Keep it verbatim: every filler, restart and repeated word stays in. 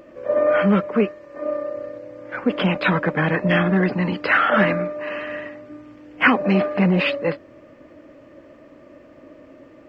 Look, we... We can't talk about it now. There isn't any time. Help me finish this.